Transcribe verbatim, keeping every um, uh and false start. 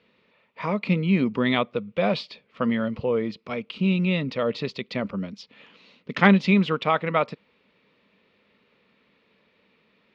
How can you bring out the best from your employees by keying into artistic temperaments? The kind of teams we're talking about today